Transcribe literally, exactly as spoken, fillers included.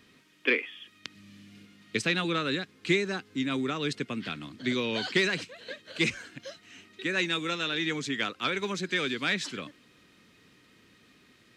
tres. Está inaugurada ya. Queda inaugurado este pantano. Digo, queda, queda, queda inaugurada la línea musical. A ver cómo se te oye, maestro.